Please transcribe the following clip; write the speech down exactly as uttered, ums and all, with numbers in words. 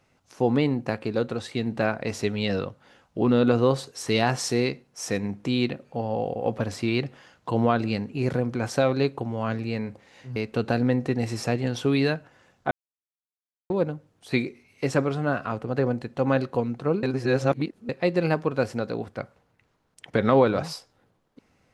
fomenta que el otro sienta ese miedo. Uno de los dos se hace sentir o, o percibir como alguien irreemplazable, como alguien eh, totalmente necesario en su vida. Bueno, si esa persona automáticamente toma el control, él dice, ahí tenés la puerta si no te gusta, pero no vuelvas.